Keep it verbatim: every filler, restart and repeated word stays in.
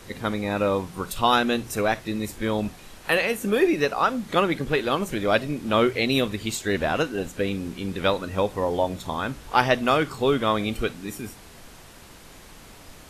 are coming out of retirement to act in this film. And it's a movie that, I'm going to be completely honest with you, I didn't know any of the history about it, that it's been in development hell for a long time. I had no clue going into it that this is